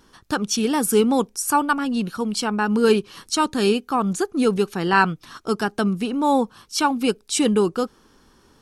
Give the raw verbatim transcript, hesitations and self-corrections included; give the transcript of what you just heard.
thậm chí là dưới một sau năm hai nghìn không trăm ba mươi, cho thấy còn rất nhiều việc phải làm ở cả tầm vĩ mô trong việc chuyển đổi cơ